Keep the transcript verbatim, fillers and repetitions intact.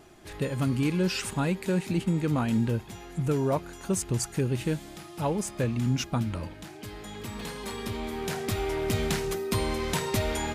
der evangelisch-freikirchlichen Gemeinde The Rock Christuskirche aus Berlin-Spandau.